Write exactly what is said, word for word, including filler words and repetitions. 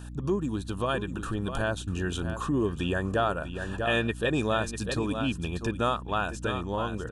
The booty was divided between the passengers and crew of the Jangada, and if any lasted till the evening, it did not last any longer.